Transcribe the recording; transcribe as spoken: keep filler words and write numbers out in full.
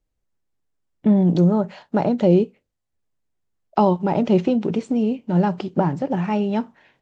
Ừ, đúng rồi. Mà em thấy ờ mà em thấy phim của Disney ấy, nó làm kịch bản rất là hay nhá.